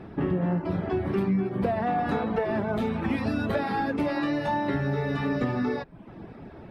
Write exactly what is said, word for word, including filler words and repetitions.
You bow down, you bow down.